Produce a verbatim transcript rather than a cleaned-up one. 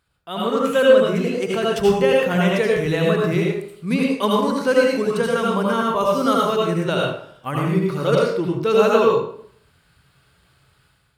अमृतसरमधील एका छोट्या खाण्याच्या ठेल्यामध्ये मी अमृतसरी कुलच्याचा मनापासून आस्वाद घेतला आणि मी खरंच तृप्त झालो.